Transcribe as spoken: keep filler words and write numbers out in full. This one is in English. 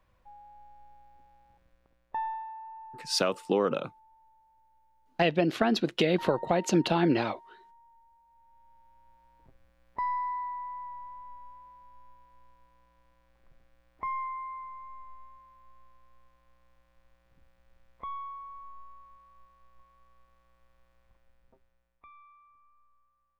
South Florida. I have been friends with Gabe for quite some time now.